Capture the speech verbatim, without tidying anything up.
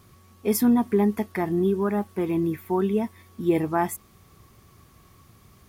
Es una planta carnívora perennifolia y herbácea.